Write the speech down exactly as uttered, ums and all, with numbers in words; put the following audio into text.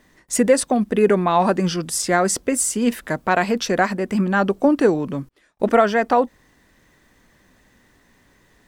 se descumprir uma ordem judicial específica para retirar determinado conteúdo. O projeto